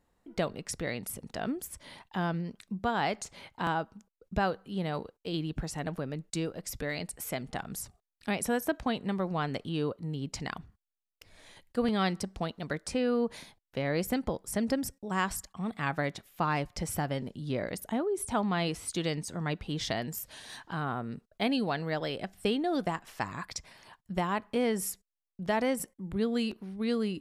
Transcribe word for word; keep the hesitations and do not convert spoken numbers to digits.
don't experience symptoms. Um, but uh, about, you know, eighty percent of women do experience symptoms. All right. So that's the point number one that you need to know. Going on to point number two, very simple. Symptoms last on average five to seven years. I always tell my students or my patients, um, anyone really, if they know that fact, that is, that is really, really